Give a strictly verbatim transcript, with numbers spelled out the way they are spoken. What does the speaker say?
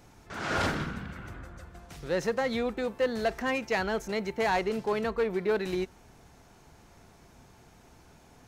वैसे तो यूट्यूब ते लखां ही चैनल्स ने जिथे आए दिन कोई ना कोई वीडियो रिलीज